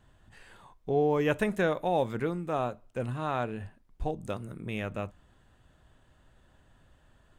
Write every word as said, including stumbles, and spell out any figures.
Och jag tänkte avrunda den här podden med att